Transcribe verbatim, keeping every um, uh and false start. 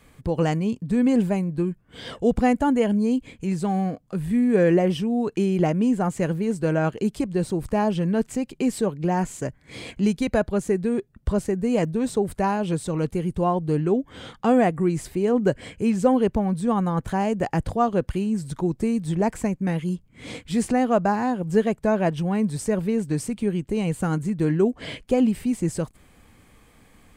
pour l'année deux mille vingt-deux. Au printemps dernier, ils ont vu euh, l'ajout et la mise en service de leur équipe de sauvetage nautique et sur glace. L'équipe a procédé, procédé à deux sauvetages sur le territoire de l'eau, un à Gracefield, et ils ont répondu en entraide à trois reprises du côté du lac Sainte-Marie. Ghislain Robert, directeur adjoint du service de sécurité incendie de l'eau, qualifie ces sorties